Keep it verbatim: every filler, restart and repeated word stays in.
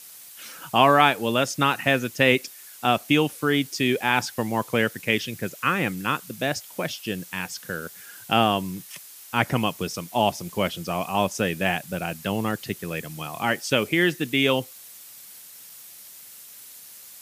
All right. Well, let's not hesitate. Uh, feel free to ask for more clarification because I am not the best question asker. Um, I come up with some awesome questions. I'll, I'll say that, but I don't articulate them well. All right. So here's the deal.